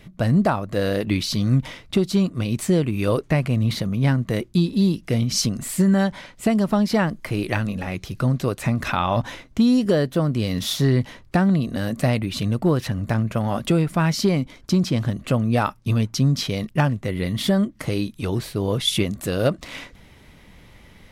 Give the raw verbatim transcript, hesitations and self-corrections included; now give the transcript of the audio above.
本岛的旅行，究竟每一次的旅游带给你什么样的意义跟省思呢？三个方向可以让你来提供做参考。第一个重点是，当你呢在旅行的过程当中哦，就会发现金钱很重要，因为金钱让你的人生可以有所选择。